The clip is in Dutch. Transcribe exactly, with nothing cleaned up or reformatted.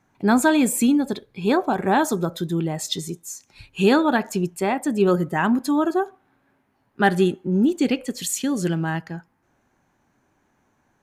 En dan zal je zien dat er heel wat ruis op dat to-do-lijstje zit. Heel wat activiteiten die wel gedaan moeten worden, maar die niet direct het verschil zullen maken.